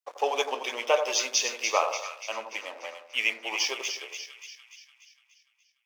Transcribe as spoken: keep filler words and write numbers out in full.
fou de continuïtat desincentivat en un primer moment i d'impulsió després.